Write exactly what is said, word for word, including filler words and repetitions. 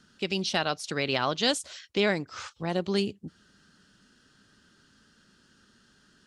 giving shout outs to radiologists. They are incredibly